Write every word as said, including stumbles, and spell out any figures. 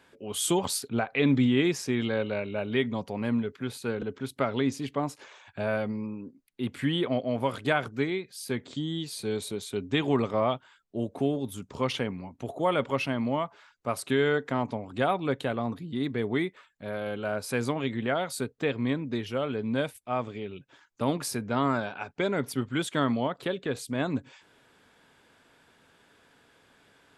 aux sources, la N B A, c'est la, la, la ligue dont on aime le plus, le plus parler ici, je pense. Euh, et puis, on, on va regarder ce qui se, se, se déroulera au cours du prochain mois. Pourquoi le prochain mois? Parce que quand on regarde le calendrier, ben oui, euh, la saison régulière se termine déjà le neuf avril. Donc, c'est dans euh, à peine un petit peu plus qu'un mois, quelques semaines.